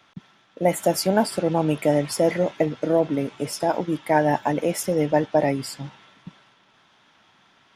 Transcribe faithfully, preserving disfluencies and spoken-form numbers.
La Estación Astronómica del Cerro El Roble está ubicada al este de Valparaíso.